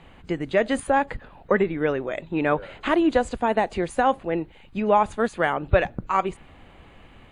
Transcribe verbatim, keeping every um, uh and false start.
Did the judges suck, or did he really win? You know, how do you justify that to yourself when you lost first round, but obviously